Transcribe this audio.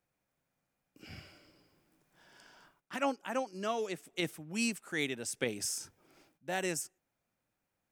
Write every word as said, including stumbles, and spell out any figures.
I don't, I don't know if, if we've created a space that is